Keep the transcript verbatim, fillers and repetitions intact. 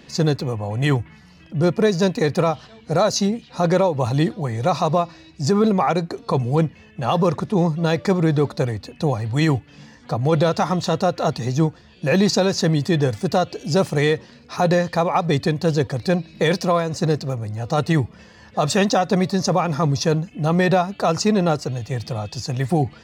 ስነጥበባው ነው በፕሬዝዳንት ኤርትራ ራሲ ሀገራው ባህሊ ወይ ረሃባ ዝብል ማዕርግ ከምውን ናበርክቱ ናይ ክብሪ ዶክተሬት ተዋሂቡዩ ካብ ሞዳታ ሓምሳታት ኣትሒዙ ልዕሊ ሰለስተ ሚእቲ ደርፍታት ዘፍረየ ሓደ ካብ ዓበይትን ተዘከርትን ኤርትራውያን ስነጥበበኛታት እዩ ኣብ ሽሕን ትሽዓተ ሚእትን ሰብዓን ሓሙሽተን ናብ ሜዳ ቃልሲን ናጽነት ኤርትራ ተሰሊፉ